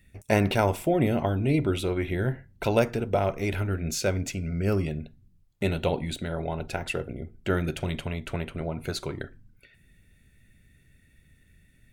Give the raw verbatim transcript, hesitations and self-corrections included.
And California, our neighbors over here, collected about eight hundred seventeen million dollars in adult use marijuana tax revenue during the twenty twenty to twenty twenty-one fiscal year.